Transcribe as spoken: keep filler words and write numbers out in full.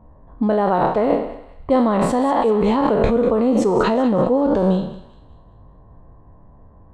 मला वाटतंय त्या माणसाला एवढ्या कठोरपणे जोखायला नको होतं मी.